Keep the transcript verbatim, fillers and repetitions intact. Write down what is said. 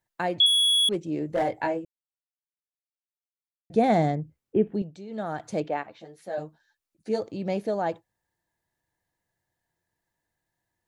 I with you that I again, if we do not take action. So feel you may feel like